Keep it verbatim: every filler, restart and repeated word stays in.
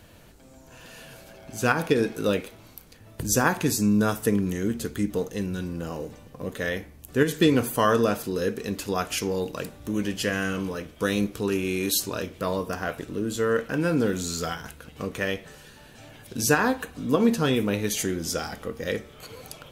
Zach is like, Zach is nothing new to people in the know. Okay, there's being a far left lib intellectual like Buddha Jam, like Brain Police, like Bella the Happy Loser, and then there's Zach. Okay, Zach. Let me tell you my history with Zach. Okay,